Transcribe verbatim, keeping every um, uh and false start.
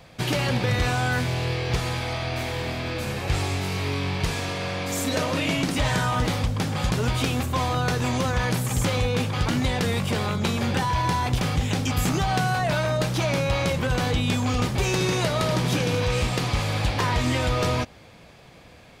can bear. Slowing down, looking for the words to say. I'm never coming back. It's not okay, but you will be okay. I know.